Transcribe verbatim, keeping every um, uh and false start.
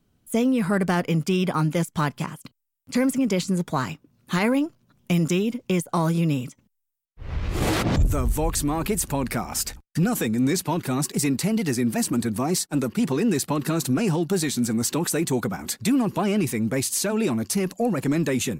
saying you heard about Indeed on this podcast. Terms and conditions apply. Hiring? Indeed is all you need. The Vox Markets Podcast. Nothing in this podcast is intended as investment advice, and the people in this podcast may hold positions in the stocks they talk about. Do not buy anything based solely on a tip or recommendation.